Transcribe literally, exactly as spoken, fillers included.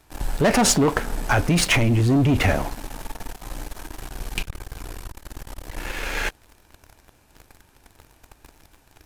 Let us look at these changes in detail.